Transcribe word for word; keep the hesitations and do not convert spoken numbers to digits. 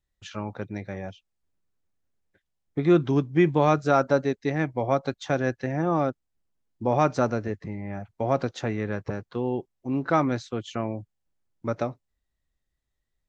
सोच रहा हूँ करने का यार। क्योंकि वो दूध भी बहुत ज्यादा देते हैं, बहुत अच्छा रहते हैं, और बहुत ज्यादा देते हैं यार, बहुत अच्छा ये रहता है, तो उनका मैं सोच रहा हूँ। बताओ।